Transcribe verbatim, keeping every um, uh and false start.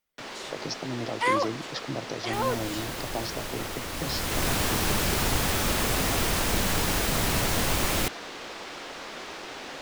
D'aquesta manera el pinzell es converteix en una eina capaç de fer efectes ràpids.